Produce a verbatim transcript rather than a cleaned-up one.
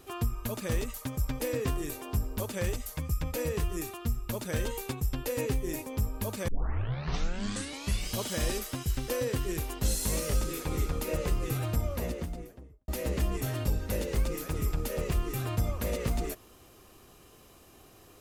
Okay, eh, eh. Okay, eh, eh. Okay, eh, eh. Okay. Okay, eh, eh.